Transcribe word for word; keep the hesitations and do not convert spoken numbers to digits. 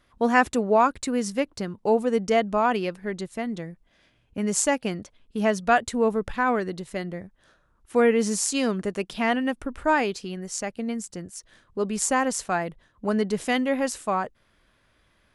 will have to walk to his victim over the dead body of her defender. In the second, he has but to overpower the defender, for it is assumed that the canon of propriety in the second instance will be satisfied when the defender has fought